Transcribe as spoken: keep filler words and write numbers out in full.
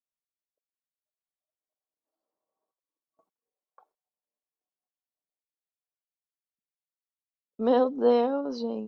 Meu Deus, gente.